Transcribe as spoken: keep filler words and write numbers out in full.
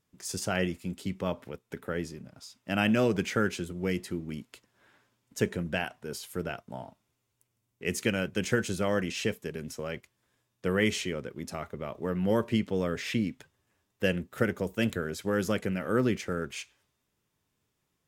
society can keep up with the craziness. And I know the church is way too weak to combat this for that long. It's gonna, the church has already shifted into like the ratio that we talk about, where more people are sheep than critical thinkers. Whereas like in the early church,